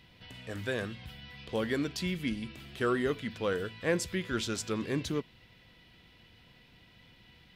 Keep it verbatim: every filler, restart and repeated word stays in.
And then, plug in the T V, karaoke player, and speaker system into a